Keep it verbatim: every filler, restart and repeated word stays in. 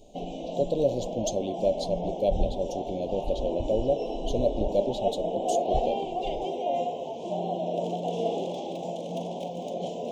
Totes les responsabilitats aplicables als ordinadors de sobretaula són aplicables als equips portàtils.